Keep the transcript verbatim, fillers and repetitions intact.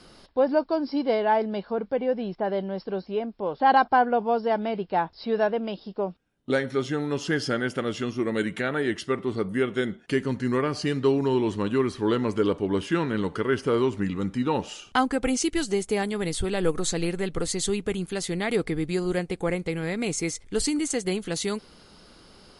pues lo considera el mejor periodista de nuestros tiempos. Sara Pablo, Voz de América, Ciudad de México. La inflación no cesa en esta nación suramericana y expertos advierten que continuará siendo uno de los mayores problemas de la población en lo que resta de dos mil veintidós. Aunque a principios de este año Venezuela logró salir del proceso hiperinflacionario que vivió durante cuarenta y nueve meses, los índices de inflación